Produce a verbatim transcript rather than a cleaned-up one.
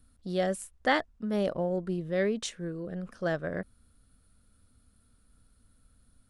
Yes, that may all be very true and clever.